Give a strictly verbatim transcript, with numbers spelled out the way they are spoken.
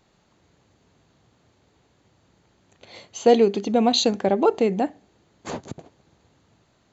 салют у тебя машинка работает да